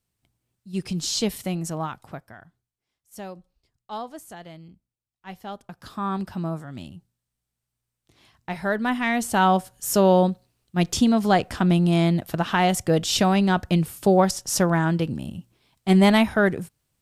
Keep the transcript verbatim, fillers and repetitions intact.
you can shift things a lot quicker. So all of a sudden, I felt a calm come over me. I heard my higher self, soul, my team of light coming in for the highest good, showing up in force surrounding me. And then I heard